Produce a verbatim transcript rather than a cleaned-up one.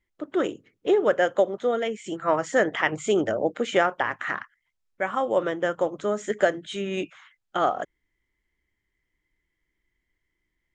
不对，因为我的工作类型哈是很弹性的，我不需要打卡。然后我们的工作是根据呃